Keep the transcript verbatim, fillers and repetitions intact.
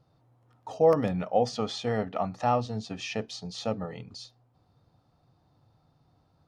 Corpsmen also served on thousands of ships and submarines.